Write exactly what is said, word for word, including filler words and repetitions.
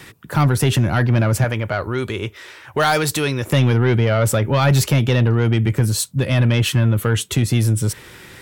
conversation and argument I was having about Ruby, where I was doing the thing with Ruby. I was like, well, I just can't get into Ruby because the animation in the first two seasons is